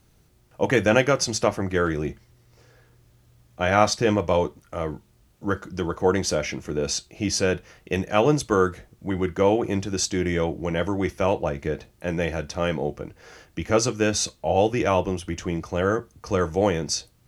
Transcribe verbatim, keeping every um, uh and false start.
Okay, then I got some stuff from Gary Lee. I asked him about uh, rec- the recording session for this. He said, in Ellensburg, we would go into the studio whenever we felt like it, and they had time open. Because of this, all the albums between Clair- Clairvoyance